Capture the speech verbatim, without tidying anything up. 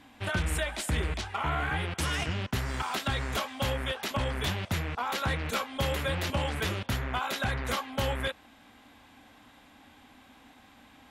Not sexy, alright? I like to move it, move it. I like to move it, move it. I like to move it.